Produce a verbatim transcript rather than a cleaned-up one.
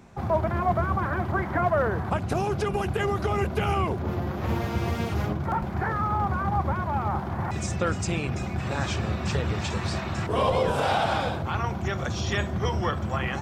Alabama has recovered. I told you what they were going to do. Touchdown, Alabama. It's thirteen national championships. Roll Tide. I don't give a shit who we're playing.